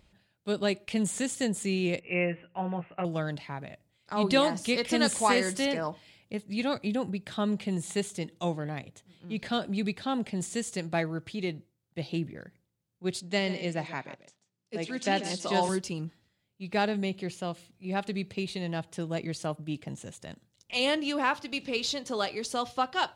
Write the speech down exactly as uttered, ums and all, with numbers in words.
But like consistency is almost a learned habit. Oh, you don't yes. get it's consistent. An acquired skill. If you don't, you don't become consistent overnight. Mm-hmm. You come, you become consistent by repeated behavior, which then is a habit. habit. It's like, routine. That's it's just, all routine. You got to make yourself, you have to be patient enough to let yourself be consistent. And you have to be patient to let yourself fuck up.